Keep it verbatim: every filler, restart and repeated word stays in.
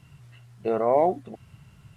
The route